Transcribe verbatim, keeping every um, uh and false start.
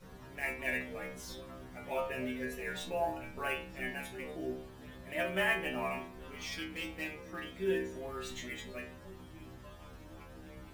magnetic lights. I bought them because they are small and bright, and that's pretty cool. And they have a magnet on them, which should make them pretty good for situations like